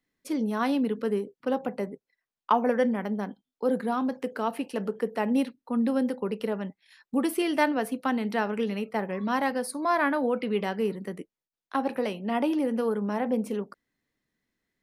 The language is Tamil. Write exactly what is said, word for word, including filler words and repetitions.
பேச்சில் நியாயம் இருப்பது புலப்பட்டது. அவளுடன் நடந்தான். ஒரு கிராமத்து காஃபி கிளப்புக்கு தண்ணீர் கொண்டு வந்து கொடுக்கிறவன் குடிசையில்தான் வசிப்பான் என்று அவர்கள் நினைத்தார்கள். மாறாக சுமாரான ஓட்டு வீடாக இருந்தது. அவர்களை நடையில் இருந்த ஒரு மர பெஞ்சில்